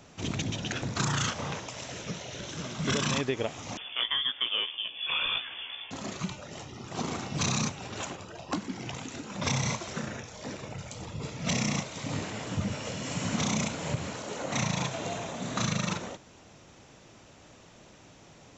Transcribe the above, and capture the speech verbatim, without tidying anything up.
इधर नहीं दिख रहा।